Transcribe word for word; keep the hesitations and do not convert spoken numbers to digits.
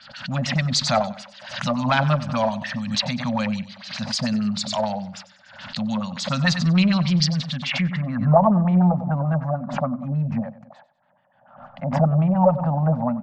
with himself, the Lamb of God who would take away the sins of the world. So this meal he's instituting is not a meal of deliverance from Egypt. It's a meal of deliverance